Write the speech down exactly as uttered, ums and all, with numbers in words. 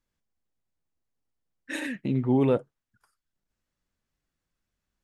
Engula.